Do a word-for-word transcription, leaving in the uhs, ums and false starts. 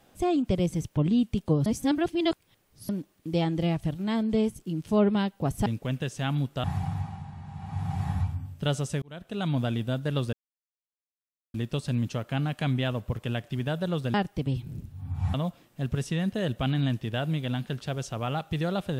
sea intereses políticos. De Andrea Fernández, informa Quasar. El delincuente se ha mutado tras asegurar que la modalidad de los delitos en Michoacán ha cambiado porque la actividad de los delitos. El presidente del P A N en la entidad, Miguel Ángel Chávez Zavala, pidió a la Federación